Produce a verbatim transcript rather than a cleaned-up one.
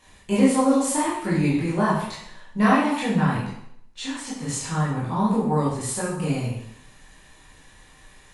It is a little sad for you to be left, night after night, just at this time when all the world is so gay.